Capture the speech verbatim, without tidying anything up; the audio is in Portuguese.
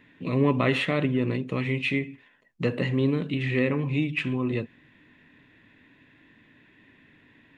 é uma baixaria, né? Então a gente determina e gera um ritmo ali